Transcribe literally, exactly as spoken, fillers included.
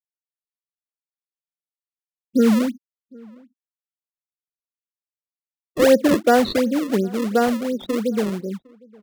Hı hı. Hı hı. Evet, evet, ben şey değil de, ben bu şeyde döndüm.